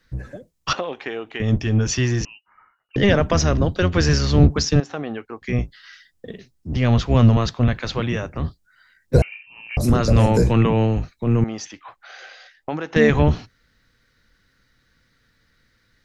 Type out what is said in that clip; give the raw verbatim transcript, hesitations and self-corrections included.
Ok, ok, entiendo. Sí, sí, sí. Puede llegar a pasar, ¿no? Pero pues esas son cuestiones también, yo creo que, eh, digamos, jugando más con la casualidad, ¿no? Más no Absolutamente. con lo, con lo místico. Hombre, te dejo.